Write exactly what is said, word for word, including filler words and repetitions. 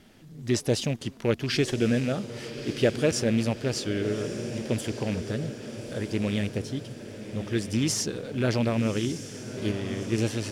des stations qui pourraient toucher ce domaine-là. Et puis après, c'est la mise en place euh, du plan de secours en montagne, avec les moyens étatiques. Donc le S D I S, la gendarmerie et les associations.